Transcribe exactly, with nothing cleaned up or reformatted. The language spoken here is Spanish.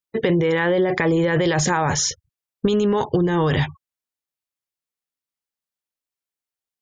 dependerá de la calidad de las habas, mínimo una hora.